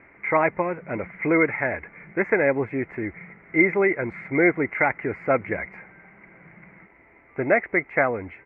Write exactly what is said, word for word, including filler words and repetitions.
tripod, and a fluid head. This enables you to easily and smoothly track your subject. The next big challenge